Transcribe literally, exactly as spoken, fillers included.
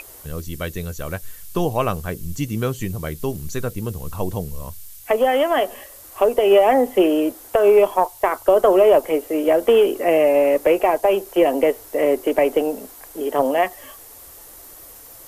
有自閉症嘅時候咧，都可能係唔知點樣算，同埋都唔識得點樣同佢溝通嘅咯。係啊，因為佢哋有陣時對學習嗰度咧，尤其是有啲誒、呃、比較低智能嘅誒、呃、自閉症兒童咧。